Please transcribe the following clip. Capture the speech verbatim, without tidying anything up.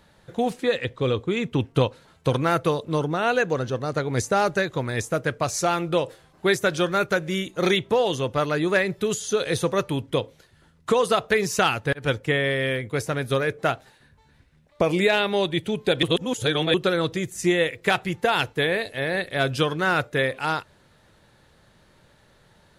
Cuffie, eccolo qui, tutto tornato normale. Buona giornata, come state? Come state passando questa giornata di riposo per la Juventus e soprattutto cosa pensate? Perché in questa mezz'oretta parliamo di tutte, abbiamo tutte le notizie capitate eh, e aggiornate a